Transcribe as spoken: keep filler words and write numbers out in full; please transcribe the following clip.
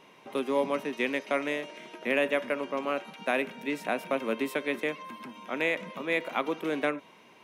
તો જોવા મળશે, જેને કારણે રેડા ઝાપટાનું પ્રમાણ તારીખ ત્રીસ આસપાસ વધી શકે છે. અને અમે એક આગોતરું એંધાણ